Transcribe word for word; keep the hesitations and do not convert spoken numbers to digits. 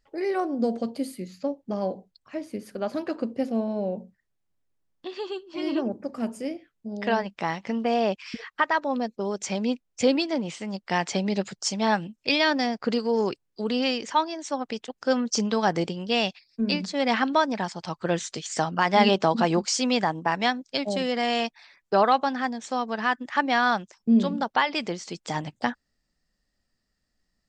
일 년 너 버틸 수 있어? 나 할 수 있어. 나 성격 급해서 일 년 어떡하지? 어, 그러니까. 근데 하다 보면 또 재미, 재미는 있으니까 재미를 붙이면 일 년은, 그리고 우리 성인 수업이 조금 진도가 느린 게 음, 일주일에 한 번이라서 더 그럴 수도 있어. 음, 만약에 너가 음, 욕심이 난다면 어, 일주일에 여러 번 하는 수업을 하, 하면 좀 음. 더 빨리 늘 수 있지 않을까?